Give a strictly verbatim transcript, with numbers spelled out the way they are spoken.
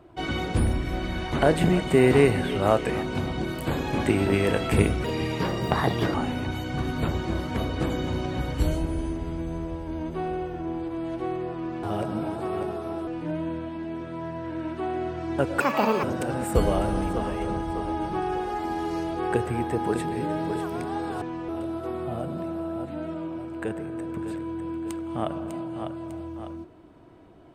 अज भी तेरे राते दीवे रखे भाली। सवाल नहीं भाई कदी ते पुछ ले हाल नहीं कदी ते पुछ ले हाल।